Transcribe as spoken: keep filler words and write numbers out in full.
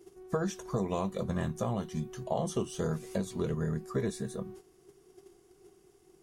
first prologue of an anthology to also serve as literary criticism.